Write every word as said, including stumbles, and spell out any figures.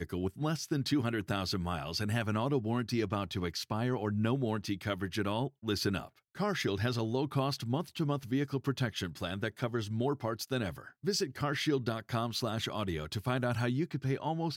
vehicle with less than two hundred thousand miles and have an auto warranty about to expire or no warranty coverage at all? Listen up. CarShield has a low-cost month-to-month vehicle protection plan that covers more parts than ever. Visit carshield dot com slash audio to find out how you could pay almost